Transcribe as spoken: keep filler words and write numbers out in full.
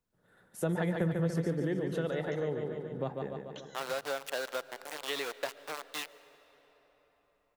بس اهم حاجه انت متمسك كده بالليل ومشغل اي حاجه بقى وبحت يعني. انا دلوقتي بقى مش قادر بقى، بنزل جيلي وبتاع.